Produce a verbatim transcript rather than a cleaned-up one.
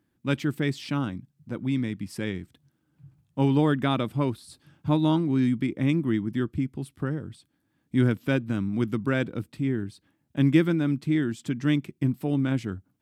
Let your face shine, that we may be saved. O Lord God of hosts, how long will you be angry with your people's prayers? You have fed them with the bread of tears, and given them tears to drink in full measure.